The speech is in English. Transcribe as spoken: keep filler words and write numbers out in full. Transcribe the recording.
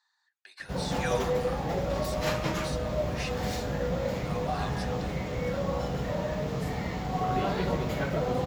Because your purpose and wishes know how to deal with them.